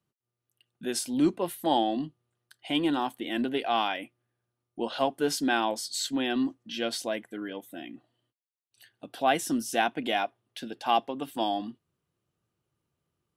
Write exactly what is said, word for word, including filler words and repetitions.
This loop of foam hanging off the end of the eye will help this mouse swim just like the real thing. Apply some Zap-A-Gap to the top of the foam